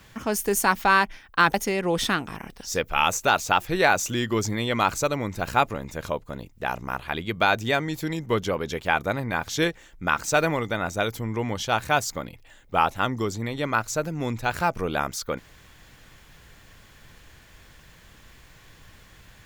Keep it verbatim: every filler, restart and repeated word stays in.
درخواست سفر البته روشن قرار داد. سپس در صفحه اصلی گزینه مقصد منتخب رو انتخاب کنید. در مرحله بعدی هم میتونید با جابجا کردن نقشه مقصد مورد نظرتون رو مشخص کنید. بعد هم گزینه مقصد منتخب رو لمس کنید.